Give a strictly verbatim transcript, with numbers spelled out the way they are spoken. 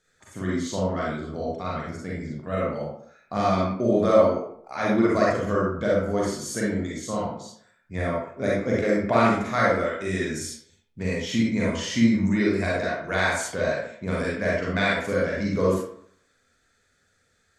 three songwriters of all time. I just think he's incredible. Um, although I would have liked to have heard better voices singing these songs. You know, like like, like Bonnie Tyler is, man, she, you know, she really had that rasp, that, you know, that, that dramatic flair that he goes,